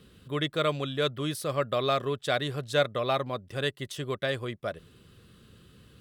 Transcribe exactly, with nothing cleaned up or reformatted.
ଗୁଡ଼ିକର ମୂଲ୍ୟ ଦୁଇଶହ ଡଲାର୍‌ରୁ ଚାରିହଜାର ଡଲାର୍ ମଧ୍ୟରେ କିଛି ଗୋଟାଏ ହୋଇପାରେ ।